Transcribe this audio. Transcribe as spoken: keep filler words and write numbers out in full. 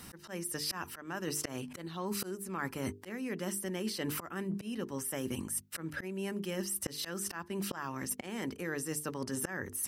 place to shop for Mother's Day than Whole Foods Market. They're your destination for unbeatable savings, from premium gifts to show-stopping flowers and irresistible desserts.